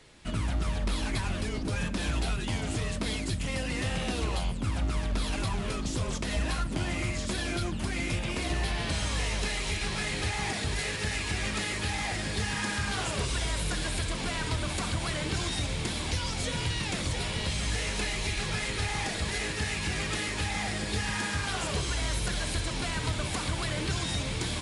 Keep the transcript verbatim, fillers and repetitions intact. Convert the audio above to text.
I got a new plan now, gonna use this beat to kill you. I don't look so scared, I'm pleased to breathe you. Do you think you can beat me? Do you think you can beat me? No! Stupid ass sucker, such a bad motherfucker with a Uzi. Go James! Do you think you can beat me? Do you think you can beat me? No! Stupid ass sucker, such a bad motherfucker with a Uzi.